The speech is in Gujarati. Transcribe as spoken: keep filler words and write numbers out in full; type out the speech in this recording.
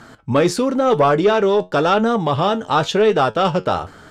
મૈસૂરના વાડિયારો કલાના મહાન આશ્રયદાતા હતા.